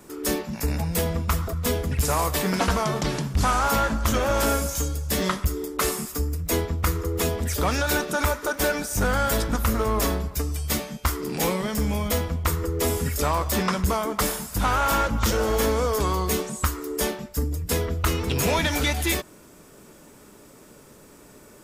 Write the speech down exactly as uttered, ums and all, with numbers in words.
I'm talking about hard drugs. Mm. It's gonna let a lot of them search the floor more and more. I'm talking about hard drugs. The more them get it.